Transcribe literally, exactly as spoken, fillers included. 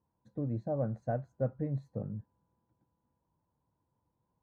Estudis Avançats de Princeton.